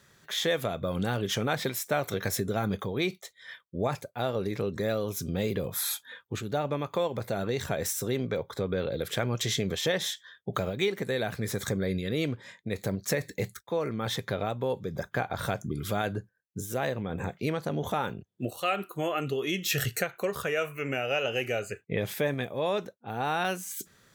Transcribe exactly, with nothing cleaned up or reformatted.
שבע בעונה הראשונה של סטארטרק הסדרה המקורית, What are little girls made of? הוא שודר במקור בתאריך ה-עשרים באוקטובר אלף תשע מאות שישים ושש, וכרגיל כדי להכניס אתכם לעניינים, נתמצת את כל מה שקרה בו בדקה אחת בלבד. זיירמן, האם אתה מוכן? מוכן כמו אנדרואיד שחיכה כל חייו במערה לרגע הזה. יפה מאוד, אז